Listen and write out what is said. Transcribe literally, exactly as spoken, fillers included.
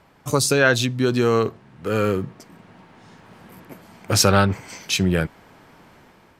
خواستای عجیب بیاد یا مثلا چی میگن